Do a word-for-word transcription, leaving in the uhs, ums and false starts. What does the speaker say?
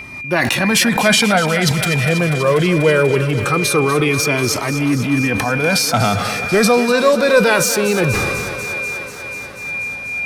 That chemistry question I raised between him and Rhodey, where when he comes to Rhodey and says, I need you to be a part of this, uh-huh. there's a little bit of that scene of